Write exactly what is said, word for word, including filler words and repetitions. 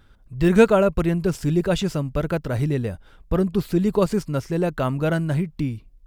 दीर्घकाळापर्यंत सिलिकाशी संपर्कात राहिलेल्या परंतु सिलिकॉसिस नसलेल्या कामगारांनाही टी.